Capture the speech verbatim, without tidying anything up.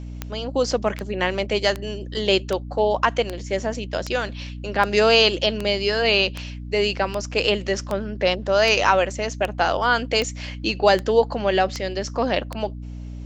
muy injusto porque finalmente ella le tocó atenerse a esa situación. En cambio él, en medio de, de digamos que el descontento de haberse despertado antes, igual tuvo como la opción de escoger como